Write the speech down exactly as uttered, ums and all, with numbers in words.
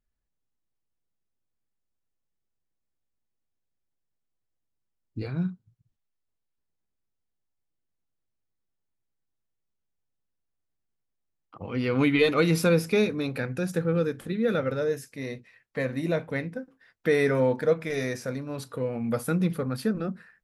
¿Ya? Oye, muy bien. Oye, ¿sabes qué? Me encantó este juego de trivia. La verdad es que perdí la cuenta, pero creo que salimos con bastante información, ¿no?